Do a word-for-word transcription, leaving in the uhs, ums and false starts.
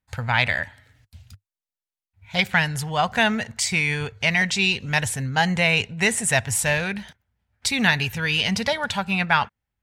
provider. Hey friends, welcome to Energy Medicine Monday. This is episode two ninety-three, and today we're talking about